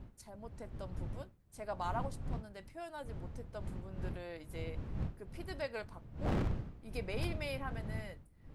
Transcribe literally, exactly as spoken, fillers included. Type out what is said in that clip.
잘못했던 부분, 제가 말하고 싶었는데 표현하지 못했던 부분들을 이제 그 피드백을 받고, 이게 매일매일 하면은